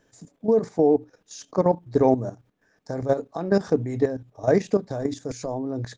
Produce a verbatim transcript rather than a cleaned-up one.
spoorvol skropdromme, terwyl ander gebiede huis-tot-huis versamelings